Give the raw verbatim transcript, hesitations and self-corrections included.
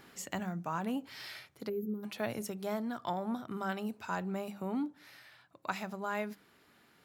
and our body. Today's mantra is again Om Mani Padme Hum. I have a live